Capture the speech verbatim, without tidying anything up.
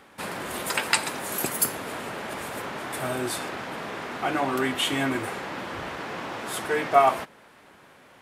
because I normally reach in and scrape out